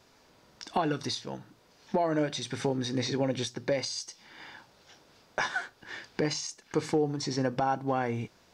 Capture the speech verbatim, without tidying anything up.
I love this film. Warren Oates' performance in this is one of just the best, best performances in a bad way